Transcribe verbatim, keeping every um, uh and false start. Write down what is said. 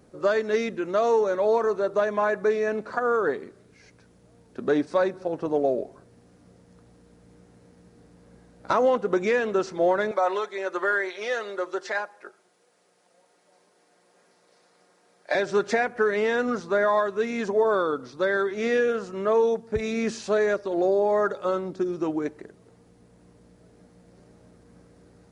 They need to know in order that they might be encouraged to be faithful to the Lord. I want to begin this morning by looking at the very end of the chapter. As the chapter ends, there are these words, "There is no peace, saith the Lord, unto the wicked."